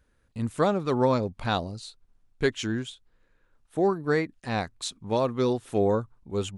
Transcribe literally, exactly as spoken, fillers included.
In front of the royal palace, pictures, Four Great Acts Vaudeville four was